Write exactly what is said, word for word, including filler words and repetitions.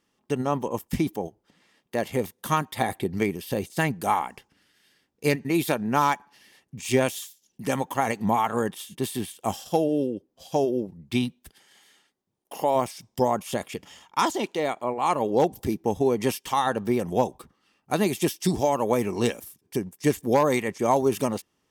the number of people that have contacted me to say, thank God. And these are not just Democratic moderates. This is a whole, whole deep cross broad section. I think there are a lot of woke people who are just tired of being woke. I think it's just too hard a way to live, to just worry that you're always going to